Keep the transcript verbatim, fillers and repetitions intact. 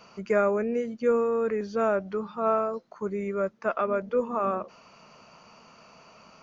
ryawe ni ryo rizaduha kuribata abaduha